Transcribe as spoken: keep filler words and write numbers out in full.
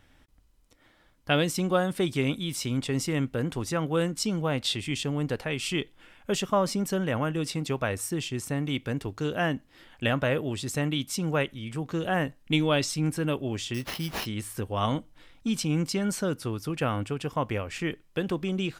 台湾新冠肺炎疫情呈现本土降温、境外持续升温的态势。二十号新增两万六千九百四十三例本土个案，两百五十三例境外移入个案，另外新增了五十七起死亡。疫情监测组组长周志浩表示，本土病例